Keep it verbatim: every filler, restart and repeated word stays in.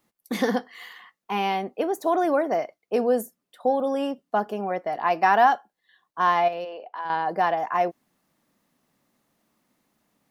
And it was totally worth it. It was totally fucking worth it. I got up. I uh, got a, I